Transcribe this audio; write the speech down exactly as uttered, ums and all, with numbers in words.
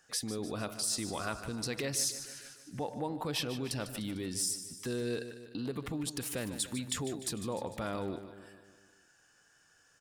We'll, we'll have to see what happens, I guess. What one question I would have for you is the Liverpool's defence. We talked a lot about